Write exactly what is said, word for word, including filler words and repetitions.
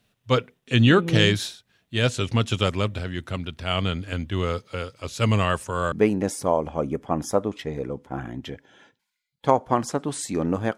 But in your mm-hmm. case, yes, as much as I'd love to have you come to town and, and do a, a, a seminar for our... بین سالهای پانصد و چهل و پنج تا پانصد و سی و نه